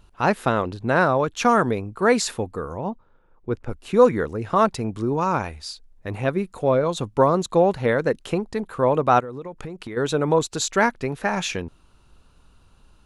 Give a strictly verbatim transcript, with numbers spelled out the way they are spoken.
I found now a charming, graceful girl with peculiarly haunting blue eyes and heavy coils of bronze gold hair that kinked and curled about her little pink ears in a most distracting fashion.